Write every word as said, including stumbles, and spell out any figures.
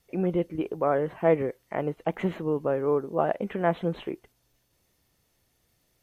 Immediately bar is Hyder and is accessible by road via International Street.